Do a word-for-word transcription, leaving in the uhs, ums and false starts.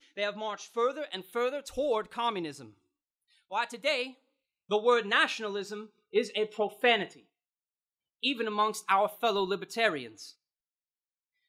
They have marched further and further toward communism. Why today, the word nationalism is a profanity, even amongst our fellow libertarians.